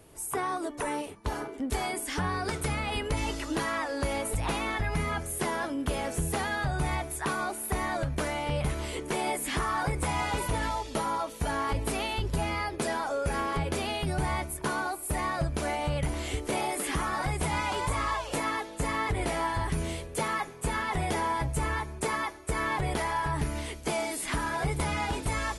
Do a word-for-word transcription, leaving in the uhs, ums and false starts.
Celebrate this holiday, make my list and wrap some gifts. So let's all celebrate this holiday. Snowball fighting, candle lighting, let's all celebrate this holiday. Da da da da da da da da da da da da da. This holiday, da